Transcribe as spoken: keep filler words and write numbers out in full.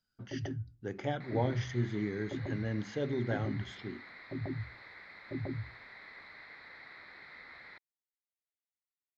The cat washed his ears and then settled down to sleep.